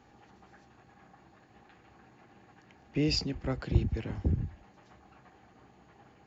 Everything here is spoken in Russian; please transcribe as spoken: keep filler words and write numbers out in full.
песня про крипера